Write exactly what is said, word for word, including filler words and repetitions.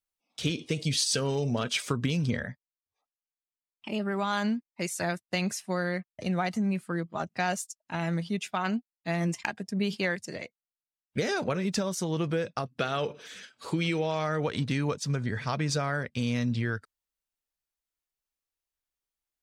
Kate, thank you so much for being here. Hey, everyone. Hey, Seth. Thanks for inviting me for your podcast. I'm a huge fan and happy to be here today. Yeah. Why don't you tell us a little bit about who you are, what you do, what some of your hobbies are, and your